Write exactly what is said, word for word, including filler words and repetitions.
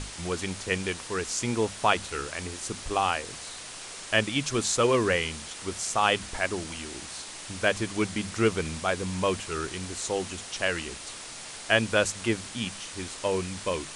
and was intended for a single fighter and his supplies, and each was so arranged with side paddle wheels that it would be driven by the motor in the soldier's chariot, and thus give each his own boat.